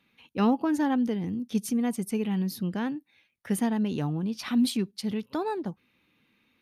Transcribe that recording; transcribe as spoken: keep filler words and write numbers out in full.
영어권 사람들은 기침이나 재채기를 하는 순간 그 사람의 영혼이 잠시 육체를 떠난다고.